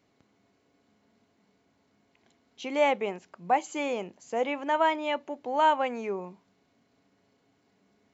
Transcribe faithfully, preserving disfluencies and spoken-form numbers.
челябинск бассейн соревнования по плаванию